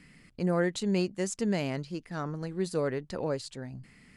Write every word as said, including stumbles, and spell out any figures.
In order to meet this demand, he commonly resorted to oystering.